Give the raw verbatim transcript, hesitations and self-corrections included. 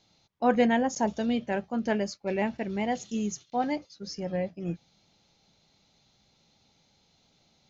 Ordena el asalto militar contra la escuela de enfermeras y dispone su cierre definitivo.